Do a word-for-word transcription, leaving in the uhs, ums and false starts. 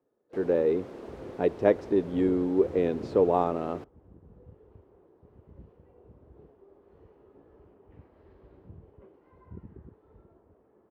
Yesterday, I texted you and Solana.